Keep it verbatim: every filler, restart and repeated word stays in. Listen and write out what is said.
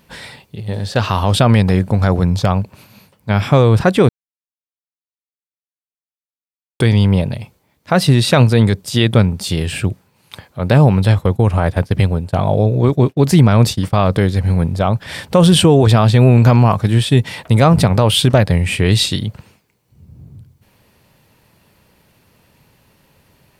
也是好好上面的一个公开文章，然后它就有对立面诶，它其实象征一个阶段的结束。呃，待会我们再回过头来谈这篇文章哦。我我我我自己蛮有启发的，对于这篇文章，倒是说我想要先问问看 Mark， 就是你刚刚讲到失败等于学习，